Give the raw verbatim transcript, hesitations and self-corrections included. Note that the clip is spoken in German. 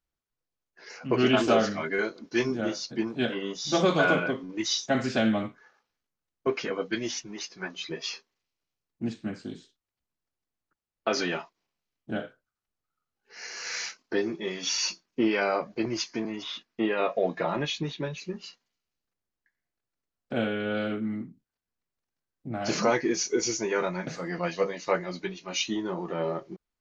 Okay, Würde ich andere sagen. Frage. Bin Ja, ich, bin ja. Doch, ich doch, doch, doch, äh, doch. nicht, Ganz sicher ein Mann. okay, aber bin ich nicht menschlich? Nicht menschlich. Also ja. Ja. Bin ich eher, bin ich, bin ich eher organisch nicht menschlich? Ähm, Die nein. Frage ist, es ist eine Ja- oder Nein-Frage, weil ich wollte nicht fragen, also bin ich Maschine oder